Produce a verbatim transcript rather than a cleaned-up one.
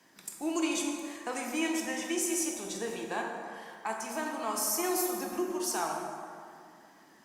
O humorismo alivia-nos das vicissitudes da vida, ativando o nosso senso de proporção